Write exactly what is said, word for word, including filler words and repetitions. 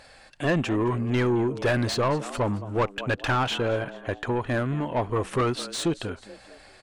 Andrew knew Denisov from what Natasha had told him of her first suitor.